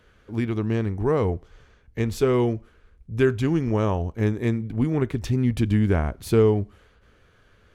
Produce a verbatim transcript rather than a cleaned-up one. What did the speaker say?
lead other men and grow. And so they're doing well, and, and we want to continue to do that. So